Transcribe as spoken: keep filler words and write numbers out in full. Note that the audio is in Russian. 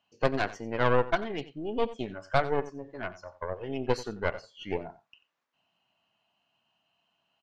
Стагнация мировой экономики негативно сказывается на финансовом положении государств-членов.